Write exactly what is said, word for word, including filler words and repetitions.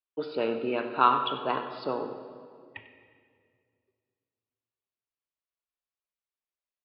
also be a part of that soul.